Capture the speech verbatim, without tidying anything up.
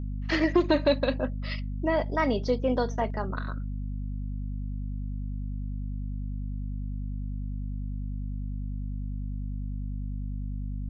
那那你最近都在干嘛？